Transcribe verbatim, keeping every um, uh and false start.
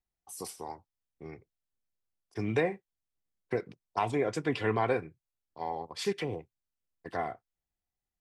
봤었어. 음. 근데 그 나중에 어쨌든 결말은 어 실패해. 그러니까